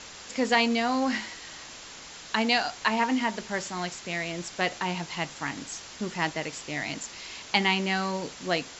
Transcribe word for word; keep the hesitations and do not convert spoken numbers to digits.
because I know, I know I haven't had the personal experience, but I have had friends who've had that experience. And I know, like,